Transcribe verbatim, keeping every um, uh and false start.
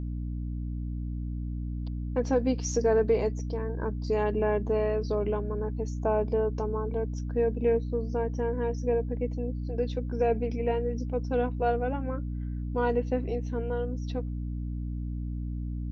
E, tabii ki sigara bir etken. Akciğerlerde zorlanma, nefes darlığı, damarları tıkıyor. Biliyorsunuz zaten her sigara paketinin üstünde çok güzel bilgilendirici fotoğraflar var ama maalesef insanlarımız çok